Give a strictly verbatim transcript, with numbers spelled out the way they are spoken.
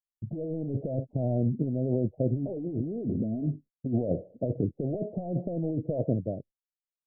billion at that time. In other words, had he... Oh, you were huge, man. He was. Okay, so what time frame are we talking about?